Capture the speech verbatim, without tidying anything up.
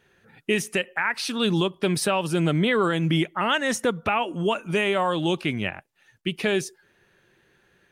is to actually look themselves in the mirror and be honest about what they are looking at. Because